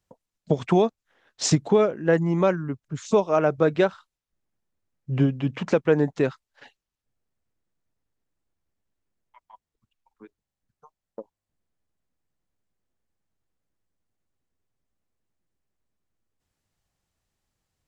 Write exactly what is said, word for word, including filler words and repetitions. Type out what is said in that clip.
Pour toi, c'est quoi l'animal le plus fort à la bagarre de, de toute la planète Terre?